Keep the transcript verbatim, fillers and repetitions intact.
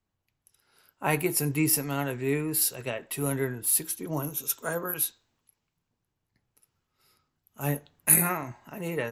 I get some decent amount of views. I got two hundred sixty-one subscribers. I I need a